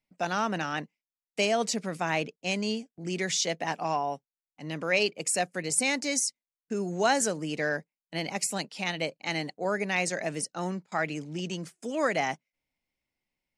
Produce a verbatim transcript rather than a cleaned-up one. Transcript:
phenomenon, failed to provide any leadership at all. And number eight, except for DeSantis, who was a leader and an excellent candidate and an organizer of his own party leading Florida,